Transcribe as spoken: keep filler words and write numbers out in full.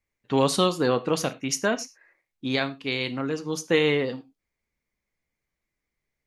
tuosos de otros artistas, y aunque no les guste